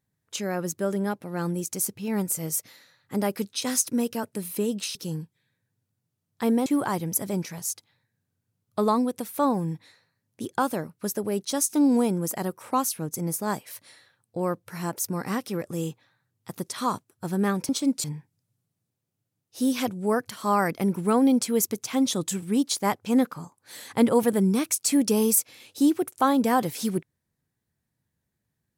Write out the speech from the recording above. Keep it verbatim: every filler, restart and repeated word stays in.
I was building up around these disappearances, and I could just make out the vague shaking. I mentioned two items of interest. Along with the phone, the other was the way Justin Nguyen was at a crossroads in his life, or perhaps more accurately, at the top of a mountain. He had worked hard and grown into his potential to reach that pinnacle, and over the next two days, he would find out if he would